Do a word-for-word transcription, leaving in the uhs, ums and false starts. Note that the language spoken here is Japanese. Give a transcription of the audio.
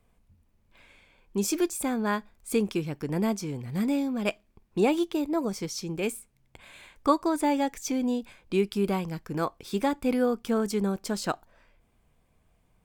西渕さんはせんきゅうひゃくななじゅうななねん生まれ、宮城県のご出身です。高校在学中に琉球大学の比嘉照夫教授の著書